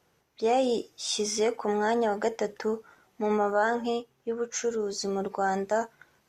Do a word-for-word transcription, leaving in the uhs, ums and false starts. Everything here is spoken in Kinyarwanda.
byayishyize ku mwanya wa gatatu mu mabanki y'ubucuruzi mu Rwanda